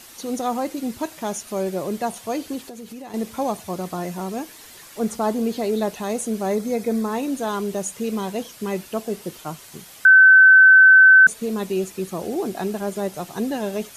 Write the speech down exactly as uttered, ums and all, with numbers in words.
zu unserer heutigen Podcast-Folge. Und da freue ich mich, dass ich wieder eine Powerfrau dabei habe. Und zwar die Michaela Theissen, weil wir gemeinsam das Thema Recht mal doppelt betrachten. Das Thema D S G V O und andererseits auch andere Rechts